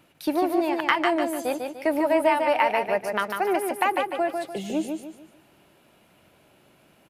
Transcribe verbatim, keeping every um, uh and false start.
qui vont venir à domicile, que vous réservez avec votre smartphone, mais ce n'est pas des coachs juste